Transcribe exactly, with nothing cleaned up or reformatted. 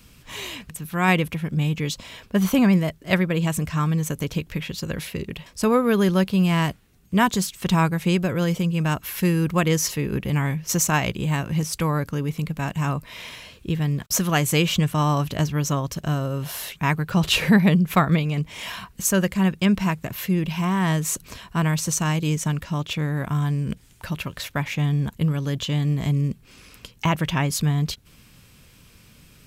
It's a variety of different majors. But the thing, I mean, that everybody has in common is that they take pictures of their food. So we're really looking at not just photography, but really thinking about food. What is food in our society? How historically we think about how even civilization evolved as a result of agriculture and farming. And so the kind of impact that food has on our societies, on culture, on cultural expression, in religion, and advertisement.